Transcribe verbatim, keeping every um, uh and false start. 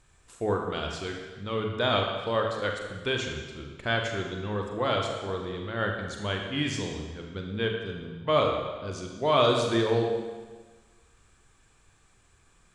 Fort Massac, no doubt Clark's expedition to capture the Northwest for the Americans might easily have been nipped in the bud. As it was, the old